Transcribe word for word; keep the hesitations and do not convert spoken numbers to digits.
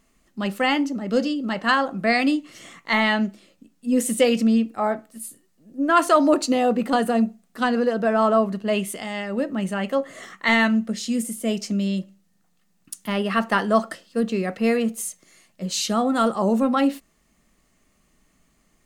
My friend, my buddy, my pal, Bernie, um, used to say to me, or not so much now because I'm kind of a little bit all over the place uh, with my cycle, um, but she used to say to me, uh, you have that look, you're due your periods, it's showing all over my